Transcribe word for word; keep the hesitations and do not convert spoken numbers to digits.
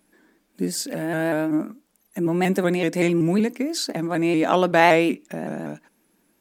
Dus uh, en momenten wanneer het heel moeilijk is en wanneer je allebei uh,